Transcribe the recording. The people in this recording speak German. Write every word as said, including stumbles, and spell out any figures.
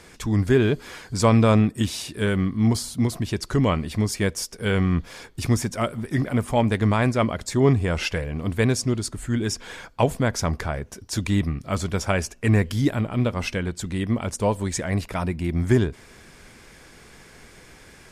tun will, sondern ich ähm, muss muss mich jetzt kümmern. Ich muss jetzt ähm, ich muss jetzt irgendeine Form der gemeinsamen Aktion herstellen. Und wenn es nur das Gefühl ist, Aufmerksamkeit zu geben, also das heißt Energie an anderer Stelle zu geben, als dort, wo ich sie eigentlich gerade geben will.